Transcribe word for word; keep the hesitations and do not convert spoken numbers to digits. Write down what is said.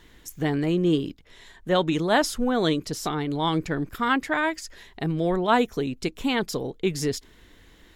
than they need. They'll be less willing to sign long-term contracts and more likely to cancel existing.